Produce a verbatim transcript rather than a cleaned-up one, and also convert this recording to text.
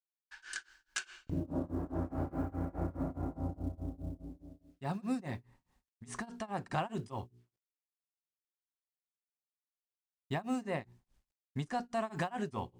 やむね見つかったらガラルド。やむね見つかったらガラルド。